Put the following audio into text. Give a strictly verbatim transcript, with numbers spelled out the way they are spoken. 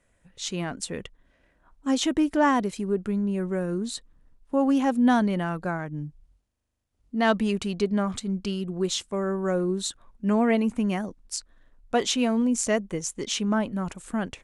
she answered. "I should be glad if you would bring me a rose, for we have none in our garden." Now Beauty did not indeed wish for a rose, nor anything else, but she only said this that she might not affront